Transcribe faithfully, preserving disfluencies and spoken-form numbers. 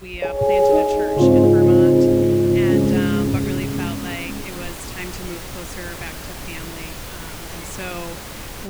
We uh, planted a church in Vermont, and um, but really felt like it was time to move closer back to family. Um, and so